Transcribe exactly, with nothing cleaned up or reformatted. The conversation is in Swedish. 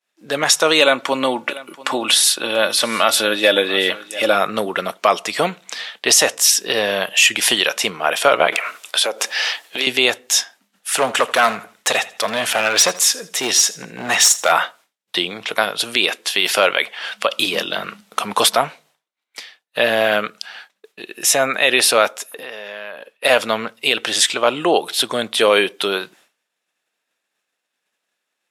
Det mesta av elen på Nordpols, eh, som alltså gäller i hela Norden och Baltikum, det sätts eh, tjugofyra timmar i förväg. Så att vi vet från klockan tretton ungefär när det sätts tills nästa dygn klockan, så vet vi i förväg vad elen kommer kosta. Eh, sen är det så att eh, även om elpriset skulle vara lågt så går inte jag ut och